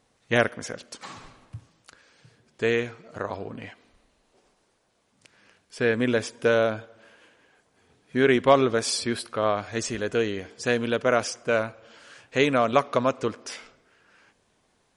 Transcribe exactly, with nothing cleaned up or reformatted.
järgmiselt. Tee rahuni. See, millest Jüri palves just ka esile tõi, see, mille pärast heina on lakkamatult